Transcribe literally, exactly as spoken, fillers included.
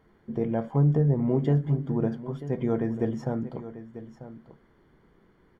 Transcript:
de la fuente de muchas pinturas posteriores del santo.